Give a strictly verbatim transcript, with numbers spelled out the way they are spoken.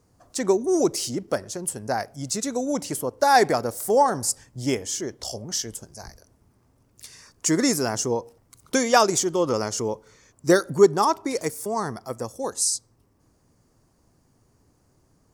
这个物体本身存在，以及这个物体所代表的 forms 也是同时存在的。举个例子来说，对于亚里士多德来说 ，There would not be a form of the horse.